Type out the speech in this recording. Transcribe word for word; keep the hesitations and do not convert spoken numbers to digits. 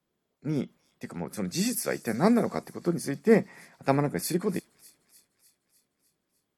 に、っていうかもうその事実は一体何なのかってことについて頭の中にすり込んで